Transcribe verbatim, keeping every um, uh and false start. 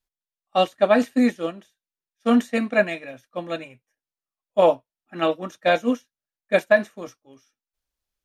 Els cavalls frisons són sempre negres com la nit o, en alguns casos, castanys foscos.